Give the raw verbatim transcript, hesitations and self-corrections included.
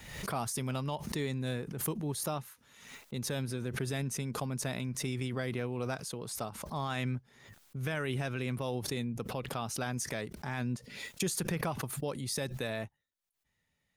casting when I'm not doing the, the football stuff, in terms of the presenting, commentating, T V, radio, all of that sort of stuff. I'm very heavily involved in the podcast landscape. And just to pick up of what you said there,